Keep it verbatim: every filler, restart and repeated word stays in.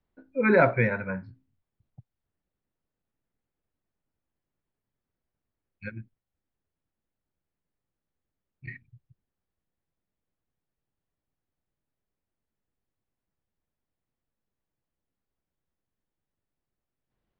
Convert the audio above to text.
Öyle yapıyor yani bence. Evet.